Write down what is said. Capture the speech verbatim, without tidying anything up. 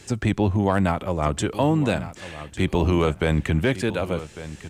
of people who are not allowed to own them, people who have been convicted of a